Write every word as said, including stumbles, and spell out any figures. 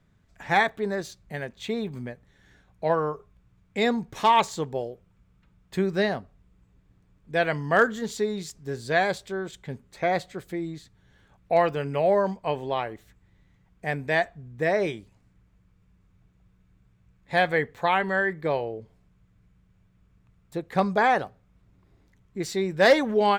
happiness and achievement are impossible to them. That emergencies, disasters, catastrophes are the norm of life, and that they have a primary goal to combat them. You see, they want